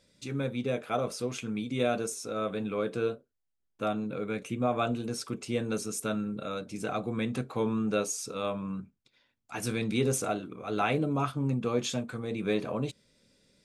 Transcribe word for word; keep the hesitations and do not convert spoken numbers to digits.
Immer wieder, gerade auf Social Media, dass äh, wenn Leute dann über Klimawandel diskutieren, dass es dann äh, diese Argumente kommen, dass ähm, also wenn wir das all alleine machen in Deutschland, können wir die Welt auch nicht.